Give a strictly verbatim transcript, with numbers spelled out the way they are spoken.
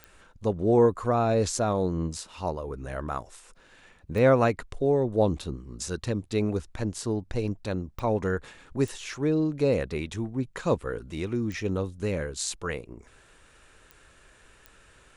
The war cry sounds hollow in their mouth. They are like poor wantons attempting with pencil, paint, and powder, with shrill gaiety, to recover the illusion of their spring.